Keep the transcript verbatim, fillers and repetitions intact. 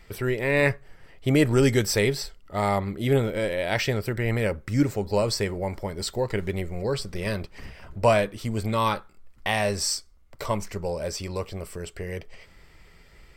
Three, eh. He made really good saves. Um, even in the, uh, actually in the third period, he made a beautiful glove save at one point. The score could have been even worse at the end, but he was not as comfortable as he looked in the first period.